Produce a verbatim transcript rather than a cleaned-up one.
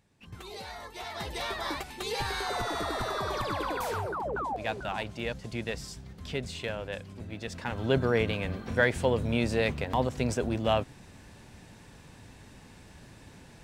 We got the idea to do this kids show that would be just kind of liberating and very full of music and all the things that we love.